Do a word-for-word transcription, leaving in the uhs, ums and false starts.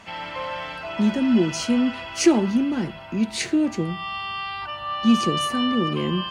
你的母亲赵一曼于车中。一九三六年